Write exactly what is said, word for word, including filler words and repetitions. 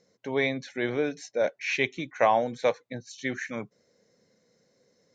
Twain reveals the shaky grounds of institutional